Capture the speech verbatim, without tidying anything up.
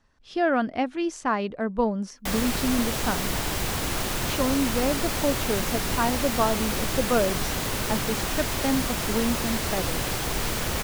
Here on every side are bones bleaching in the sun, showing where the poachers had piled the bodies of the birds as they stripped them of wings and feathers.